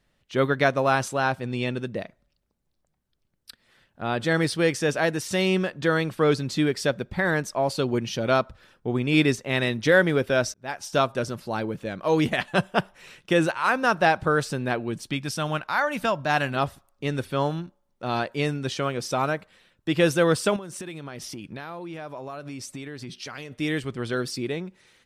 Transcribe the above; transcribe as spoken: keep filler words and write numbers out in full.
Joker got the last laugh in the end of the day. Uh, Jeremy Swig says, I had the same during Frozen two, except the parents also wouldn't shut up. What we need is Anna and Jeremy with us. That stuff doesn't fly with them. Oh, yeah. Because I'm not that person that would speak to someone. I already felt bad enough in the film, uh, in the showing of Sonic, because there was someone sitting in my seat. Now we have a lot of these theaters, these giant theaters with reserved seating.